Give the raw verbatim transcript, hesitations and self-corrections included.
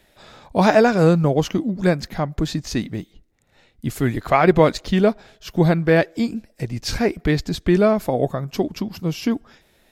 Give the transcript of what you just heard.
og har allerede norske U-landskamp på sit C V. Ifølge Kvartibolds kilder skulle han være en af de tre bedste spillere fra årgang to tusind og syv